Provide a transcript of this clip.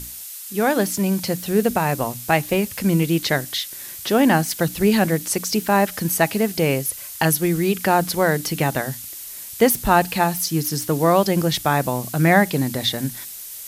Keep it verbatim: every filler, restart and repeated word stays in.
You're listening to Through the Bible by Faith Community Church. Join us for three hundred sixty-five consecutive days as we read God's Word together. This podcast uses the World English Bible, American Edition,